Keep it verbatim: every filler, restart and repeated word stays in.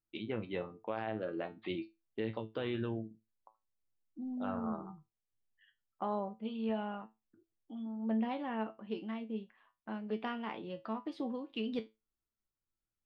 chuyển dần dần qua là làm việc trên công ty luôn. Ờ, Ừm. Ồ thì ờ, ừm, mình thấy là hiện nay thì ờ, người ta lại có cái xu hướng chuyển dịch